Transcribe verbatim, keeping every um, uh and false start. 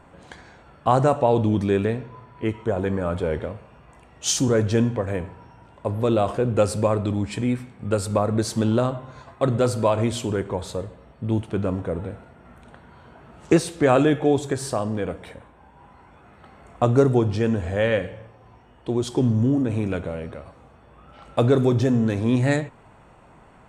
आधा पाव दूध ले लें, एक प्याले में आ जाएगा। सूरह जिन पढ़ें, अव्वल आखिर दस बार दुरूद शरीफ, दस बार बिस्मिल्लाह और दस बार ही सूरह कौसर दूध पे दम कर दें। इस प्याले को उसके सामने रखें। अगर वो जिन है तो वो इसको मुंह नहीं लगाएगा, अगर वो जिन नहीं है